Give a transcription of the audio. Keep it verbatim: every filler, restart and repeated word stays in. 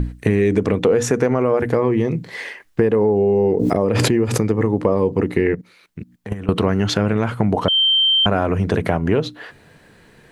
Eh, de pronto ese tema lo he abarcado bien, pero ahora estoy bastante preocupado porque el otro año se abren las convocatorias para los intercambios